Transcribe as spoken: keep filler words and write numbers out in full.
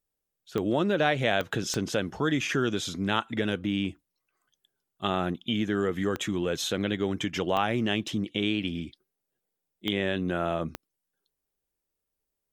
So one that I have, because since I'm pretty sure this is not going to be on either of your two lists, I'm going to go into July nineteen eighty in uh,